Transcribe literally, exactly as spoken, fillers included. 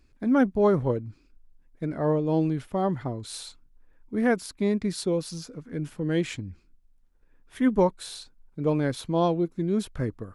In my boyhood, in our lonely farmhouse, we had scanty sources of information. Few books, and only a small weekly newspaper.